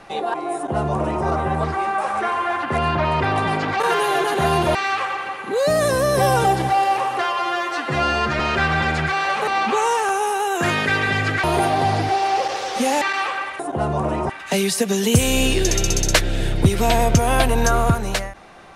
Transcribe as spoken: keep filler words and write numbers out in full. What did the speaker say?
I used to believe we were burning on the